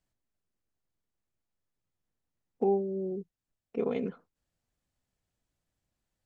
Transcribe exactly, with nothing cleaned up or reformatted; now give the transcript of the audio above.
Uh, qué bueno.